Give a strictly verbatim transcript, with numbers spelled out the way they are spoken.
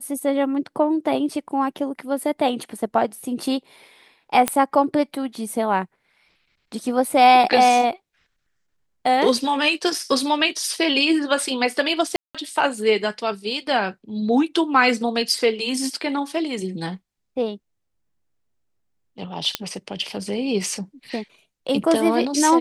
você esteja muito contente com aquilo que você tem. Tipo, você pode sentir essa completude, sei lá, de que você é, Porque os, é... Hã? os momentos, os momentos felizes, assim, mas também você pode fazer da tua vida muito mais momentos felizes do que não felizes, né? Sim, Eu acho que você pode fazer isso. sim. Então, eu Inclusive, não não